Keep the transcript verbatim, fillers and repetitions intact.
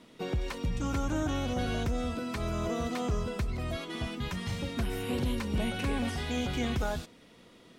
My feeling like it.